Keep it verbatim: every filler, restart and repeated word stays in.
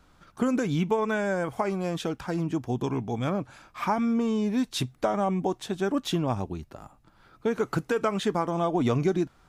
그런데 이번에 파이낸셜 타임즈 보도를 보면 한미일이 집단안보 체제로 진화하고 있다. 그러니까 그때 당시 발언하고 연결이